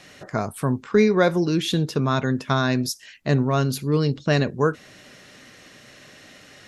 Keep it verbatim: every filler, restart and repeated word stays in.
from pre-revolution to modern times and runs Ruling Planet Work